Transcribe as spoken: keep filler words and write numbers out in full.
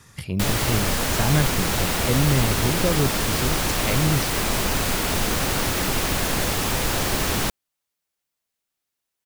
Kinderchen, zusammenkommen, Enne, Hilda wird versucht, das Geheimnis